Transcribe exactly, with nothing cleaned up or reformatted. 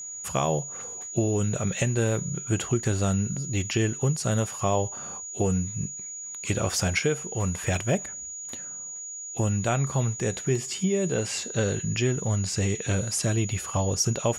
Frau und am Ende betrügt er dann die Jill und seine Frau und geht auf sein Schiff und fährt weg. Und dann kommt der Twist hier, dass äh, Jill und Say, äh, Sally, die Frau, sind auf